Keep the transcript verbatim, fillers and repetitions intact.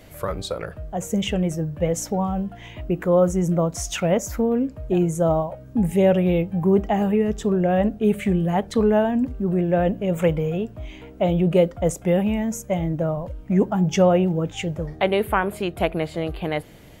front and center. Ascension is the best one because it's not stressful. It's a very good area to learn. If you like to learn, you will learn every day and you get experience and uh, you enjoy what you do. A new pharmacy technician can